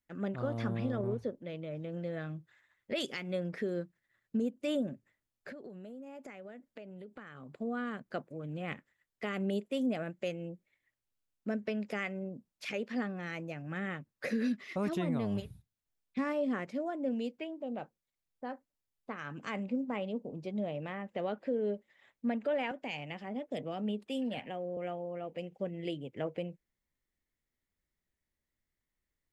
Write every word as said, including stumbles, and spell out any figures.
มันอ๋อก็ทำให้เรารู้สึกเหนื่อยๆเนืองๆและอีกอันหนึ่งคือมีตติ้งคืออุ่นไม่แน่ใจว่าเป็นหรือเปล่าเพราะว่ากับอุ่นเนี่ยการมีตติ้งเนี่ยมันเป็นมันเป็นการใช้พลังงานอย่างมากคือเออถ้าจริงเหรอวันหนึ่งมีใช่ค่ะถ้าวันหนึ่งมีตติ้งเป็นแบบสักสามอันขึ้นไปนี่โหอุ่นจะเหนื่อยมากแต่ว่าคือมันก็แล้วแต่นะคะถ้าเกิดว่ามีตติ้งเนี่ยเราเราเราเป็นคนลีดเราเป็น